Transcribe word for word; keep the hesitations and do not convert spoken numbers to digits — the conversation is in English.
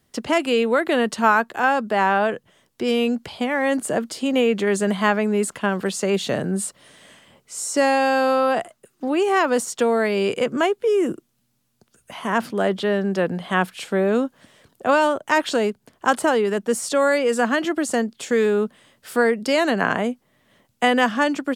to Peggy, we're going to talk about being parents of teenagers and having these conversations. So we have a story. It might be half legend and half true. Well, actually, I'll tell you that the story is one hundred percent true for Dan and I and one hundred